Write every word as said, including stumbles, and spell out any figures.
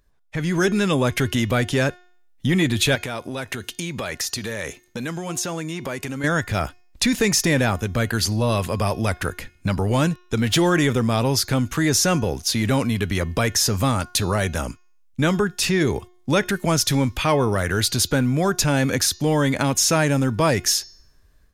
Have you ridden an electric e-bike yet? You need to check out Lectric E-Bikes today, the number one selling e-bike in America. Two things stand out that bikers love about Lectric. Number one, the majority of their models come pre-assembled, so you don't need to be a bike savant to ride them. Number two, Lectric wants to empower riders to spend more time exploring outside on their bikes.